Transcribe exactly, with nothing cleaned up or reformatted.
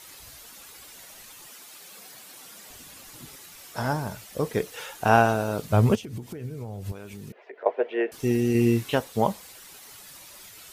Ah, ok. Euh, bah moi j'ai beaucoup aimé mon voyage au Mexique. En fait j'ai été quatre mois